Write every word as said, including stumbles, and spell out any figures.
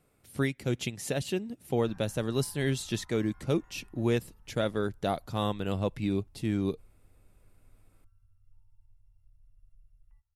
free coaching session for the best ever listeners, just go to coach with trevor dot com and it'll help you to